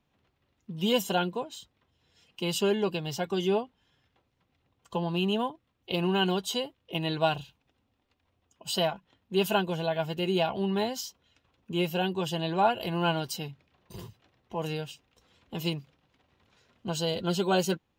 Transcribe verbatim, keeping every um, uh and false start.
diez francos, que eso es lo que me saco yo, como mínimo, en una noche en el bar. O sea, diez francos en la cafetería un mes, diez francos en el bar en una noche. Por Dios. En fin, no sé, no sé cuál es el